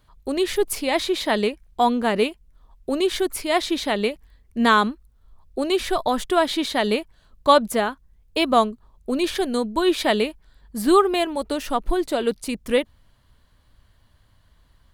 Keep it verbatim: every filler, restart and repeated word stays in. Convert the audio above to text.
ঊনিশশো ছিয়াশি সালে অঙ্গারে, ঊনিশশো ছিয়াশি সালে নাম, ঊনিশশো অষ্টআশি সালে কব্জ়া এবং ঊনিশশো নব্বই সালে জুর্মের মতো সফল চলচ্চিত্রের।